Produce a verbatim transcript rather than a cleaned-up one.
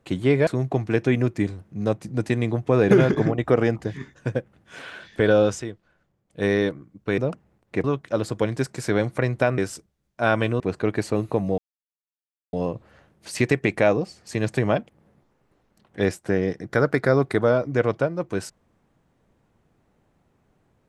que llega es un completo inútil, no, ti- no tiene ningún poder, era común y corriente. Pero sí, eh, pues ¿no? Que todo- a los oponentes que se va enfrentando es a menudo, pues creo que son como siete pecados, si no estoy mal. Este, cada pecado que va derrotando, pues